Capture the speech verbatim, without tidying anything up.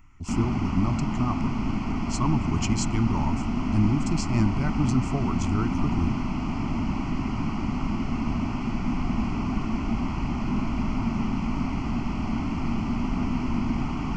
filled with melted copper, some of which he skimmed off and moved his hand backwards and forwards very quickly.